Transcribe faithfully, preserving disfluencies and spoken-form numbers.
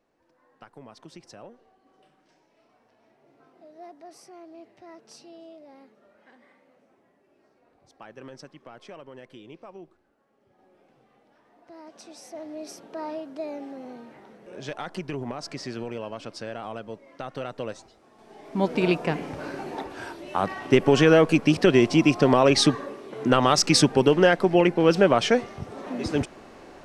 Takú masku si chcel? Lebo sa mi páčila. Spider-Man sa ti páči, alebo nejaký iný pavúk? Páči sa mi Spider-Man. Že aký druh masky si zvolila vaša dcéra, alebo táto ratolesť? Motýlika. A tie požiadavky týchto detí, týchto malých sú, na masky sú podobné, ako boli, povedzme, vaše? Myslím,